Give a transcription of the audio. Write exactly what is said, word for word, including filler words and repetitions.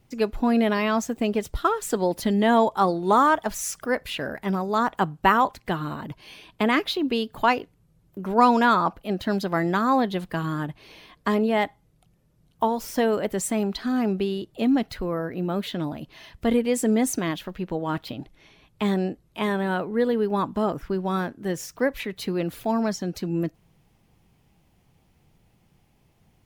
a good point, and I also think it's possible to know a lot of Scripture and a lot about God and actually be quite grown up in terms of our knowledge of God, and yet also at the same time be immature emotionally. But it is a mismatch for people watching. And and uh, really we want both. We want the Scripture to inform us and to